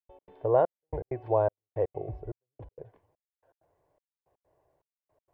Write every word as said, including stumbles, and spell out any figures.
The last thing that needs wires and cables is the heater.